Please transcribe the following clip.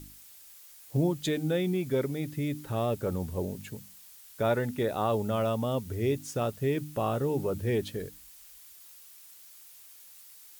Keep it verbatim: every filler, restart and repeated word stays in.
હું ચેન્નઈની ગરમીથી થાક અનુભવું છું કારણ કે આ ઉનાળામાં ભેજ સાથે પારો વધે છે.